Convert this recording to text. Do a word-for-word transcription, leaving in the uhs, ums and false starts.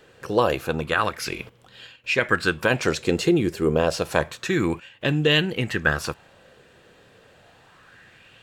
life in the galaxy. Shepard's adventures continue through Mass Effect two and then into Mass Effect